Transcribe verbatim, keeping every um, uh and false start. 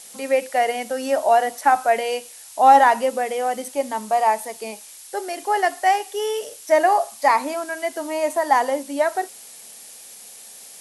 Motivate करें तो ये और अच्छा पढ़े और आगे बढ़े और इसके नंबर आ सकें। तो मेरे को लगता है कि चलो, चाहे उन्होंने तुम्हें ऐसा लालच दिया, पर